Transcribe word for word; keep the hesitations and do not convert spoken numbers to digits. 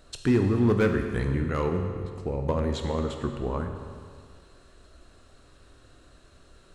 Be a little of everything, you know, was Clawbonny's modest reply.